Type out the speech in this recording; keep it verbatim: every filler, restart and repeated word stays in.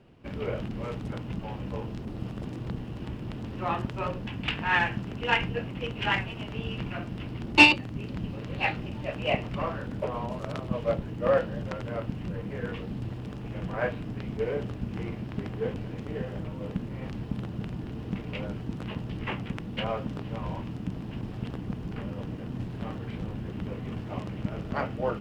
From, uh, would you like to look to see if you like any of these from these people you haven't picked up yet? Garner, no, I don't know about the Gardner, I know they're here, but them rice would be good, beans would be good to here, I know what it can. But now it's gone. I don't know if it's conversation, I don't think they'll get talking about it. I'm working.